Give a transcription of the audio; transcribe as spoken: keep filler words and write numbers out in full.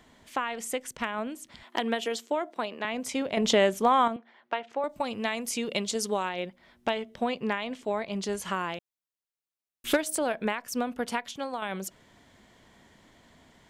five to six pounds, and measures four point nine two inches long by four point nine two inches wide by zero point nine four inches high. First Alert Maximum Protection Alarms